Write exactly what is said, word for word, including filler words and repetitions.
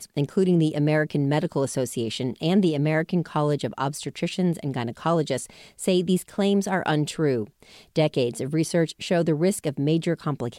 including the American Medical Association and the American College of Obstetricians and Gynecologists, say these claims are untrue. Decades of research show the risk of major complications